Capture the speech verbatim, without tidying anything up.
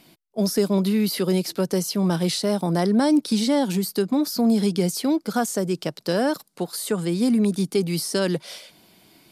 On s'est rendu sur une exploitation maraîchère en Allemagne qui gère justement son irrigation grâce à des capteurs pour surveiller l'humidité du sol.